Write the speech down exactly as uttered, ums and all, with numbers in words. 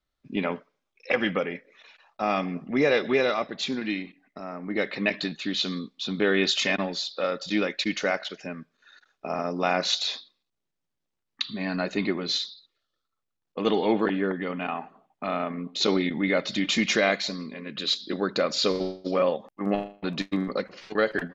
you know, everybody. Um, we had a we had an opportunity. Um, we got connected through some some various channels uh, to do like two tracks with him uh, last. Man, I think it was a little over a year ago now. Um, so we we got to do two tracks, and and it just it worked out so well. We wanted to do like a full record,